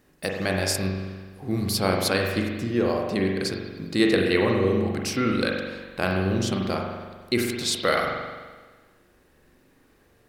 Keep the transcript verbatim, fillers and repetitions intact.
at man er sådan, um, så, så jeg fik de, og det, altså, det, at jeg laver noget, må betyde, at der er nogen, som der efterspørger